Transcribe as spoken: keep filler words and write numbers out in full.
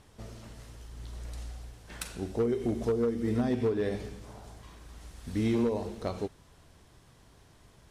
u kojoj, u kojoj bi najbolje bilo, kako